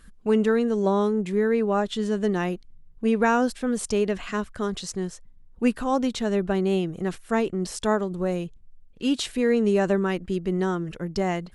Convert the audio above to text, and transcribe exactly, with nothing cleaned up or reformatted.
when during the long, dreary watches of the night we roused from a state of half-consciousness, we called each other by name in a frightened, startled way, each fearing the other might be benumbed or dead.